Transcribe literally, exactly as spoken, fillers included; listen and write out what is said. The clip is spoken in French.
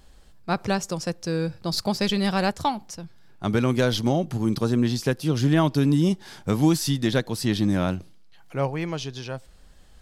ma place dans, cette, dans ce Conseil général à trente. Un bel engagement pour une troisième législature. Julien Anthony, vous aussi déjà conseiller général. Alors oui, moi j'ai déjà